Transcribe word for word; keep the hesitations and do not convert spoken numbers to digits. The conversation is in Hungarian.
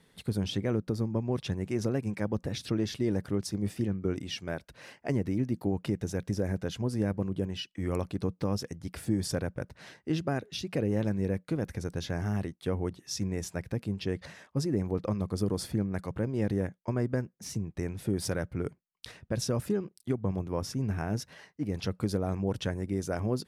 Egy közönség előtt azonban Morcsányi Géza leginkább a Testről és lélekről című filmből ismert. Enyedi Ildikó kétezer-tizenhetes moziában ugyanis ő alakította az egyik főszerepet, és bár sikerei ellenére következetesen hárítja, hogy színésznek tekintsék, az idén volt annak az orosz filmnek a premierje, amelyben szintén főszereplő. Persze a film, jobban mondva a színház, igencsak közel áll Morcsányi Gézához,